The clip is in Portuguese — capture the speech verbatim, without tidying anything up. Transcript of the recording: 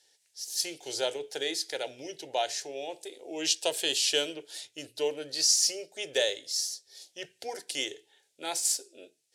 cinco vírgula zero três, que era muito baixo ontem, hoje está fechando em torno de cinco vírgula dez. E por quê? Nas,